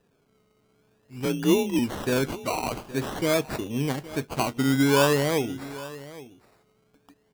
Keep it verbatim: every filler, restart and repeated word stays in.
The Google search box is searching at the top of the U R L.